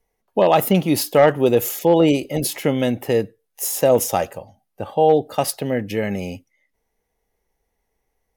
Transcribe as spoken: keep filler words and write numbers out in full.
Well, I think you start with a fully instrumented sales cycle. The whole customer journey